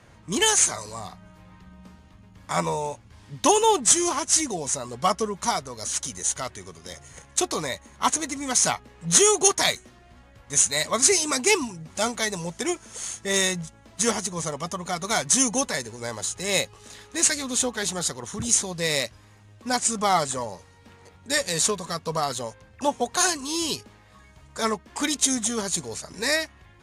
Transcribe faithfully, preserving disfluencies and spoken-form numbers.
皆さんはあのどのじゅうはち号さんのバトルカードが好きですかということで、ちょっとね集めてみました。じゅうごたいですね。私今現段階で持ってる、えー、じゅうはち号さんのバトルカードがじゅうごたいでございまして、で先ほど紹介しましたこの振袖夏バージョンでショートカットバージョンの他にあのクリチューじゅうはち号さんね、